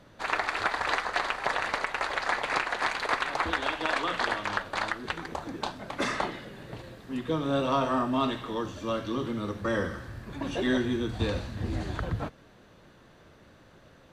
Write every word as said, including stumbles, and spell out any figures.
I got lucky on that. When you come to that high harmonic course, it's like looking at a bear. It scares you to death.